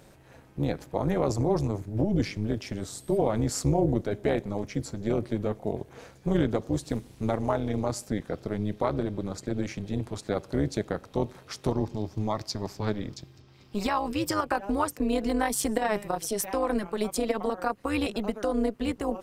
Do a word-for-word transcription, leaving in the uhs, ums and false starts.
Нет, вполне возможно, в будущем, лет через сто, они смогут опять научиться делать ледоколы. Ну или, допустим, нормальные мосты, которые не падали бы на следующий день после открытия, как тот, что рухнул в марте во Флориде. Я увидела, как мост медленно оседает. Во все стороны полетели облака пыли, и бетонные плиты упали